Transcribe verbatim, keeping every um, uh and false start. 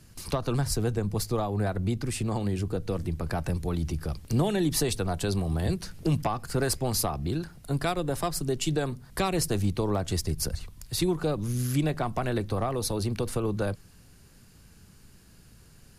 toată lumea se vede în postura unui arbitru și nu a unui jucător, din păcate, în politică. Nouă ne lipsește în acest moment un pact responsabil în care, de fapt, să decidem care este viitorul acestei țări. Sigur că vine campania electorală, o să auzim tot felul de